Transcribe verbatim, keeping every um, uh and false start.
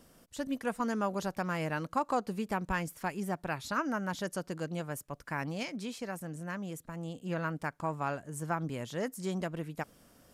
Przed mikrofonem Małgorzata Majeran-Kokot. Witam Państwa i zapraszam na nasze cotygodniowe spotkanie. Dziś razem z nami jest pani Jolanta Kowal z Wambierzyc. Dzień dobry, witam.